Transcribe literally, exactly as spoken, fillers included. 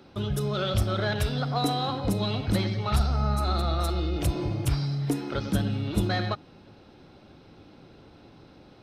ដួលសុរិនល្អវងក្តីស្មានប្រសិនបែប